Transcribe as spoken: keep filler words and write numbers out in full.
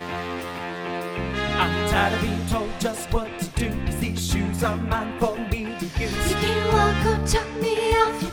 I'm tired of being told just what to do, 'cause these shoes are mine for me to use. You can walk or talk me off your